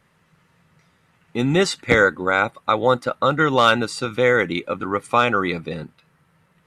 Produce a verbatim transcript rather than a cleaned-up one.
In this paragraph I want to underline the severity of the refinery event.